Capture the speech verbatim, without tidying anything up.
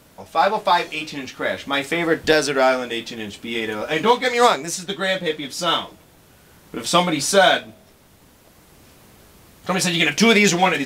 A five oh five eighteen inch crash. My favorite desert island eighteen inch B eight oh. And don't get me wrong, this is the grandpappy of sound. But if somebody said, somebody said you get a two of these or one of these,